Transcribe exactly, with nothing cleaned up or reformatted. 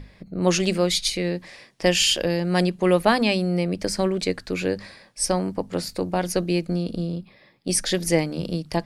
możliwość też manipulowania innymi, to są ludzie, którzy są po prostu bardzo biedni i, i skrzywdzeni. I tak